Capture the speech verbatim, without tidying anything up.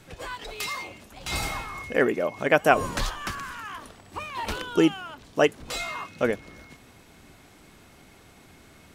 There we go. I got that one. Bleed. Light. Okay.